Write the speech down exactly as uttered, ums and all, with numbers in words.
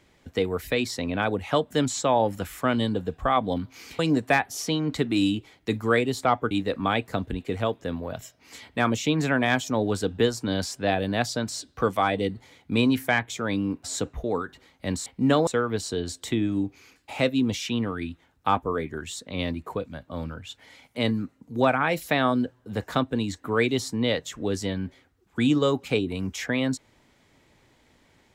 that they were facing, and I would help them solve the front end of the problem, knowing that that seemed to be the greatest opportunity that my company could help them with. Now, Machines International was a business that, in essence, provided manufacturing support and no services to heavy machinery operators and equipment owners. And what I found the company's greatest niche was in relocating trans